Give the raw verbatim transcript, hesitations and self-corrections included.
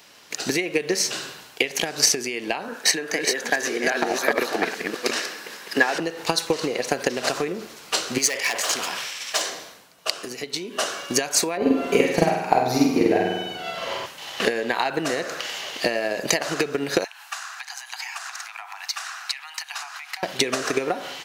بزي قدس إرترا بستزيلا سلمت إرترا زيلا اللي خبركم يعني نعبنت باسبورتني إرترا تلقى خوينو فيزا حدث نخا إذا حجي ذات سواي إرترا أبزي إلا أه نعبنت أه أنت راح نقبل نخا جرمن تلقى جرمن تقبره